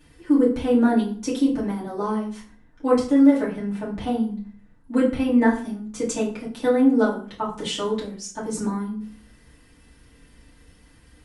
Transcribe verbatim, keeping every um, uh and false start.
who would pay money to keep a man alive or to deliver him from pain would pay nothing to take a killing load off the shoulders of his mind.